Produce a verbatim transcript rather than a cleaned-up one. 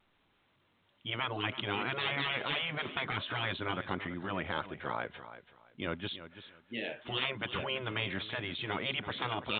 Even like, you know, and I, I, I even think Australia is another country you really have to drive. You know, just yeah. flying between the major cities. You know, eighty percent of the